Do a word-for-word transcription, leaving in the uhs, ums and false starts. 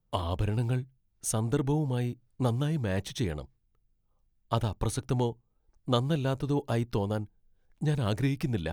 ആഭരണങ്ങൾ സന്ദർഭവുമായി നന്നായി മാച്ച് ചെയ്യണം. അത് അപ്രസക്തമോ നന്നല്ലാത്തതോ ആയി തോന്നാൻ ഞാൻ ആഗ്രഹിക്കുന്നില്ല.